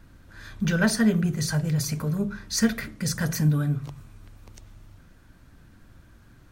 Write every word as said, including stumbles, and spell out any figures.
Jolasaren bidez adieraziko du zerk kezkatzen duen.